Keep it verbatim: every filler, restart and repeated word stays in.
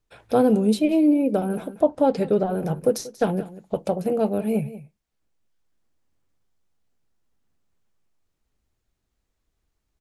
나는 문신이 나는 합법화돼도 나는 나쁘지 않을 것 같다고 생각을 해.